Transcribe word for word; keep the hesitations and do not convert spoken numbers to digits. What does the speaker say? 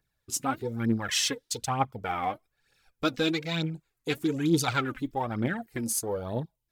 Let's not give them any more shit to talk about. But then again, if we lose one hundred people on American soil,